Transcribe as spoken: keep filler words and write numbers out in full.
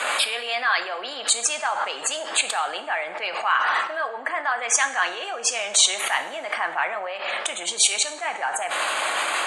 学联啊有意直接到北京去找领导人对话。那么我们看到在香港也有一些人持反面的看法，认为这只是学生代表在